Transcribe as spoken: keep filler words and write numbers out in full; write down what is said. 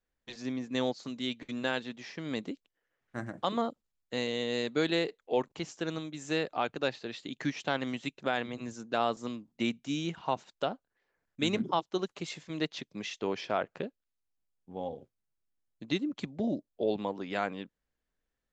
müziğimiz ne olsun diye günlerce düşünmedik. Hı hı. Ama eee, böyle orkestranın bize arkadaşlar işte iki üç tane müzik vermeniz lazım dediği hafta Hı benim hı. haftalık keşifimde çıkmıştı o şarkı. Wow. Dedim ki bu olmalı yani